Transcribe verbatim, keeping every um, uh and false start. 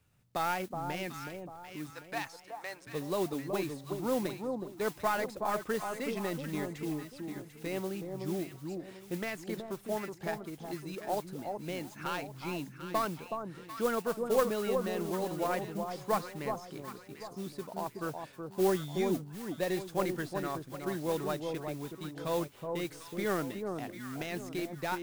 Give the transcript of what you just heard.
by Manscaped, who's the best below the waist grooming. Their products are precision engineered tools for your family jewels. And Manscaped's Performance Package is the ultimate men's hygiene bundle. Join over four million men worldwide who trust Manscaped with the exclusive offer for you. That is twenty percent off and free worldwide shipping with the code EXPERIMENT at manscaped dot com.